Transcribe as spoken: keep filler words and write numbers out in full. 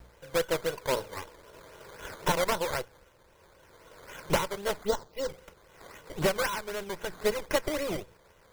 ثبت في القربة. ترى ما هو أجل. بعض الناس يحسب، جماعة من المفسرين كثيرين